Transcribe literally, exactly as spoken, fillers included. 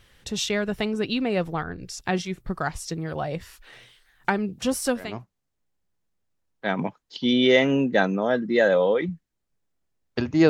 to share the things that you may have learned as you've progressed in your life. I'm just so thankful. Veamos, ¿quién ganó el día de hoy? El día